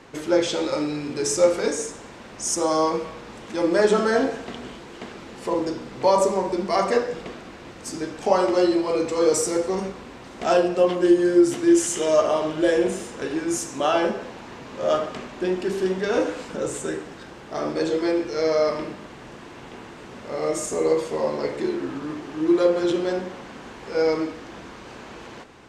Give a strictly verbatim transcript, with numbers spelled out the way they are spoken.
reflection on the surface. So your measurement from the bottom of the bucket to the point where you want to draw your circle. I normally use this uh, um, length. I use my uh, pinky finger as a uh, measurement, um, uh, sort of uh, like a ruler measurement. Um,